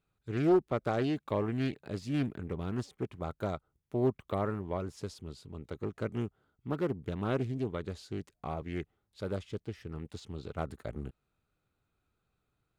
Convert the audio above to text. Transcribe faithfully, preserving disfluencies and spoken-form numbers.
رِیو پتہٕ آیہِ کالونی عظیٖم انڈمانَس پٮ۪ٹھ واقعہ پورٹ کارن والسَس منٛز منتقل کرنہٕ، مگر بٮ۪مارِ ہٕنٛدِ وجہہ سۭتۍ آو یہِ سداہ شیتھ شُنمتھس منٛز رد کرنہٕ۔